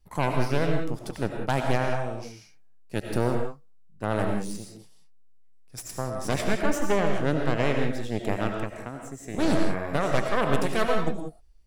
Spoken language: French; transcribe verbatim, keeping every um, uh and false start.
encore jeune pour tout le bagage que tu as dans la musique. Qu'est-ce que tu penses? Ben, je me considère jeune, pareil, même si j'ai quarante-quatre ans. Tu sais, c'est... Oui, euh, non, d'accord, mais t'as quand même beaucoup.